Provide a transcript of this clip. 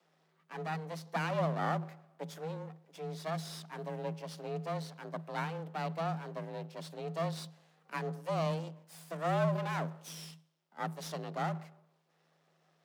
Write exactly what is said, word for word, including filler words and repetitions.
And then this dialogue between Jesus and the religious leaders and the blind beggar and the religious leaders, and they throw him out of the synagogue.